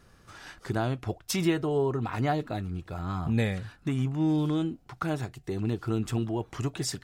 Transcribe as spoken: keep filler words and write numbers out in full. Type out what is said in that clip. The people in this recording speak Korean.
그다음에 복지제도를 많이 할 거 아닙니까? 네. 근데 이분은 북한에서 왔기 때문에 그런 정보가 부족했을